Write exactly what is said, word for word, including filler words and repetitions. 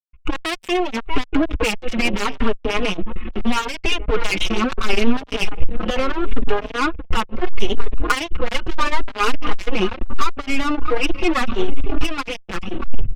Potassium याच्यातून पेटले जात असल्याने ज्यावेळी पोटॅशियम आयनमध्ये दररोज दोसा तात्पुरती आणि थोड्या प्रमाणात वाढ झाल्याने हा परिणाम होईल की नाही हे माहीत नाही.